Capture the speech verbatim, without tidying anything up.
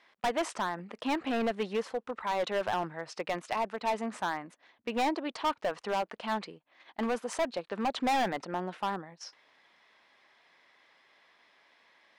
By this time, the campaign of the youthful proprietor of Elmhurst against advertising signs began to be talked of throughout the county, and was the subject of much merriment among the farmers.